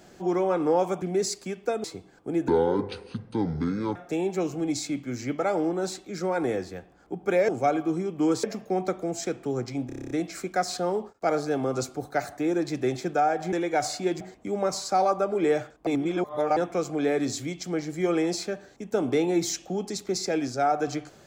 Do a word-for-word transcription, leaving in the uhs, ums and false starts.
inaugurou a nova de Mesquita, unidade que também atende aos municípios de Braúnas e Joanésia. O prédio, o Vale do Rio Doce, conta com o setor de identificação para as demandas por carteira de identidade, delegacia de, e uma sala da mulher, em milhamento às mulheres vítimas de violência e também a escuta especializada de